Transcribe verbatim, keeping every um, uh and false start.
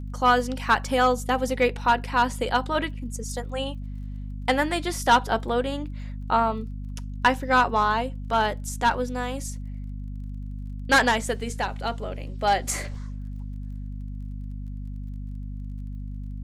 Claws and Cattails, that was a great podcast. They uploaded consistently, and then they just stopped uploading. Um, I forgot why, but that was nice. Not nice that they stopped uploading, but